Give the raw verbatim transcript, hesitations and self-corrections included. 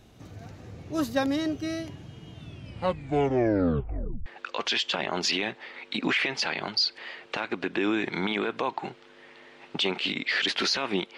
उस जमीन की oczyszczając je i uświęcając, tak by były miłe Bogu. Dzięki Chrystusowi